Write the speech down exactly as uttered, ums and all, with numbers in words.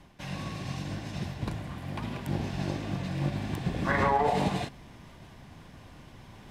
ไม่รู้